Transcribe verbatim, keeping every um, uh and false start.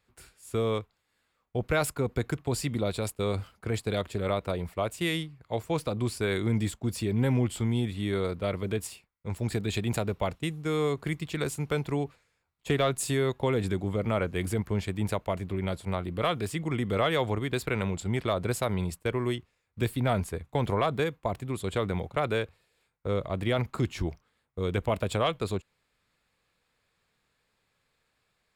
să oprească pe cât posibil această creștere accelerată a inflației. Au fost aduse în discuție nemulțumiri, dar vedeți, în funcție de ședința de partid, criticile sunt pentru ceilalți colegi de guvernare, de exemplu în ședința Partidului Național Liberal. Desigur, liberalii au vorbit despre nemulțumiri la adresa Ministerului de Finanțe, controlat de Partidul Social Democrat, de Adrian Căciu. De partea cealaltă,